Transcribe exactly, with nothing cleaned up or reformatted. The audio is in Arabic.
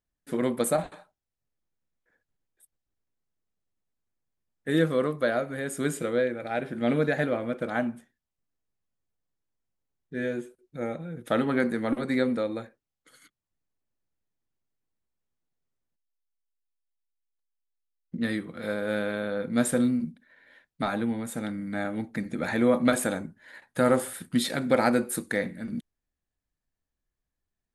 في اوروبا صح؟ هي في اوروبا يا عم، هي سويسرا باين، انا عارف المعلومه دي حلوه عامه عندي. هي آه، معلومه جد، المعلومه دي جامده والله. ايوه آه مثلا، معلومه مثلا ممكن تبقى حلوه مثلا. تعرف مش اكبر عدد سكان